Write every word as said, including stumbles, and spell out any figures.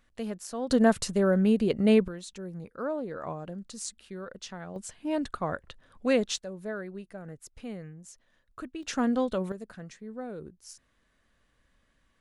They had sold enough to their immediate neighbors during the earlier autumn to secure a child's handcart, which, though very weak on its pins, could be trundled over the country roads.